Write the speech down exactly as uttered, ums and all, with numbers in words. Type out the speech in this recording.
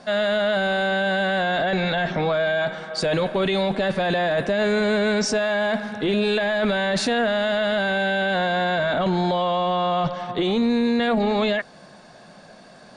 أحوى سنقرئك فلا تنسى إلا ما شاء الله إنه